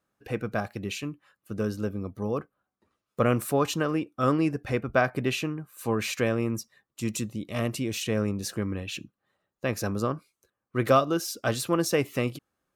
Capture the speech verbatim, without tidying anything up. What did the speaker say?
paperback edition for those living abroad, but unfortunately only the paperback edition for Australians due to the anti-Australian discrimination. Thanks, Amazon. Regardless, I just want to say thank you